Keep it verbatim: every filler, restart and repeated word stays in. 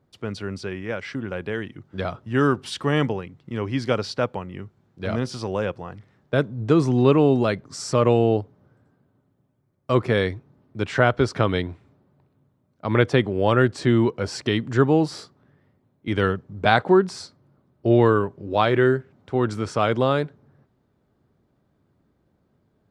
Spencer and say, yeah, shoot it, I dare you. Yeah. You're scrambling. You know, he's got a step on you. Yeah. And then it's just a layup line. That Those little, like, subtle, okay, the trap is coming. I'm going to take one or two escape dribbles, either backwards or wider towards the sideline.